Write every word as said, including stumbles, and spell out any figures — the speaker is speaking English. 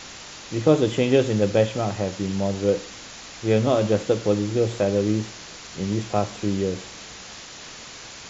Because the changes in the benchmark have been moderate, we have not adjusted political salaries in these past three years.